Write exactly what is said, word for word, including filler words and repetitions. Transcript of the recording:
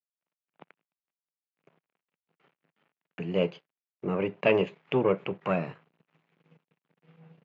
Блять, мавританец дура тупая.